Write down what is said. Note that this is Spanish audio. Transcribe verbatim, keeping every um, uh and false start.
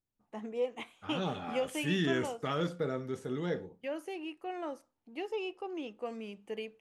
también. Ah, Yo seguí sí, con los, estaba esperando ese luego. yo seguí con los, yo seguí con mi, con mi trip